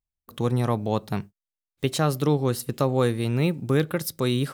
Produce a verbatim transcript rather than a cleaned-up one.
архітектурні роботи. Під час Другої світової війни Биркертс поїхав